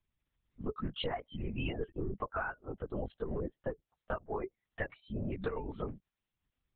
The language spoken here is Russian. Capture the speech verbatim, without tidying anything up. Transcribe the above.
выключай телевизор и не показывай, потому что мы с тобой такси не дружим.